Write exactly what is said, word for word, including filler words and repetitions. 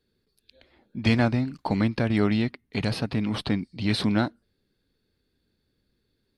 Dena den, komentario horiek erasaten uzten diezuna...